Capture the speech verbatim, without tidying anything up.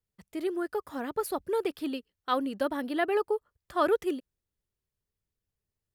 ରାତିରେ ମୁଁ ଏକ ଖରାପ ସ୍ୱପ୍ନ ଦେଖିଲି, ଆଉ ନିଦ ଭାଙ୍ଗିଲା ବେଳକୁ ଥରୁଥିଲି।